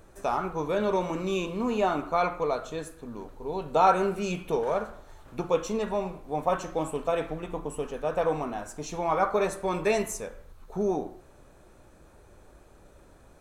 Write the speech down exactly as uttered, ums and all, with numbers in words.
Guvernul României nu ia în calcul acest lucru, dar în viitor, după ce ne vom, vom face consultare publică cu societatea românească și vom avea corespondență cu